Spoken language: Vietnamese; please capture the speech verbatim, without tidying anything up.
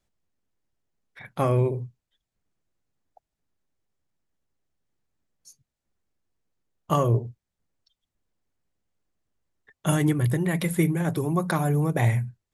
Ờ. Ờ. Ờ, nhưng mà tính ra cái phim đó là tôi không có coi luôn á bà.